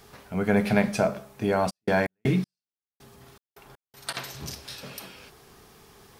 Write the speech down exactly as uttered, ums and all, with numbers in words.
and we're going to connect up the R C A leads.